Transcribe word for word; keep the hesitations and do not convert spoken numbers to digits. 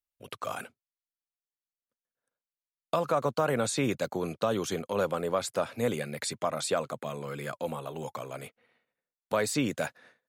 mutkaan. Alkaako tarina siitä, kun tajusin olevani vasta neljänneksi paras jalkapalloilija omalla luokallani, vai siitä,